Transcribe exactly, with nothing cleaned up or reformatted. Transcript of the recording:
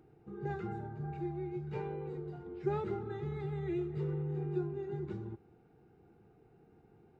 Trouble me.